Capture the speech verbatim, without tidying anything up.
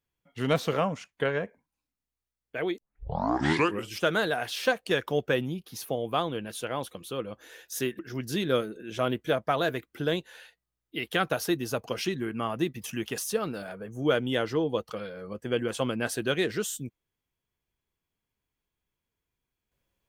Je veux une assurance, je suis correct. Ben oui. Justement, là, à chaque compagnie qui se font vendre une assurance comme ça, là, c'est, je vous le dis, là, j'en ai parlé avec plein. Et quand tu essaies de les approcher, de leur demander, puis tu le questionnes, avez-vous mis à jour votre, votre évaluation menace et de risque? Juste une